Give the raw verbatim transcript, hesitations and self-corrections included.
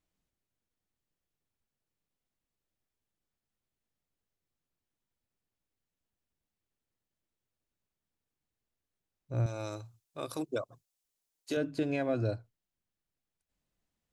Ờ, ờ, không hiểu, chưa chưa nghe bao giờ.